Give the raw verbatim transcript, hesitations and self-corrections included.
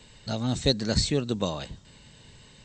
Davant fait de la sueur de boy.